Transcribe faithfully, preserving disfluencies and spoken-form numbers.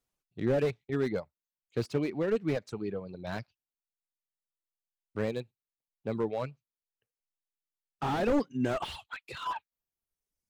You ready? Here we go. Because Toledo, where did we have Toledo in the M A C? Brandon, number one. I don't know. Oh my God.